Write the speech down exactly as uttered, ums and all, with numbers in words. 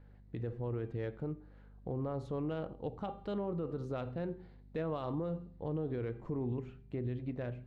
Bir de forvete yakın. Ondan sonra o kaptan oradadır zaten. Devamı ona göre kurulur, gelir gider.